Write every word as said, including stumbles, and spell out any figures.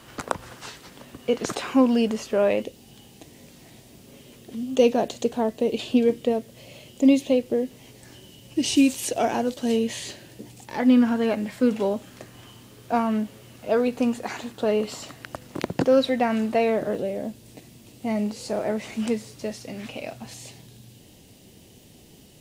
It is totally destroyed. They got to the carpet. He ripped up the newspaper. The sheets are out of place. I don't even know how they got in the food bowl. Um, everything's out of place. Those were down there earlier. And so everything is just in chaos.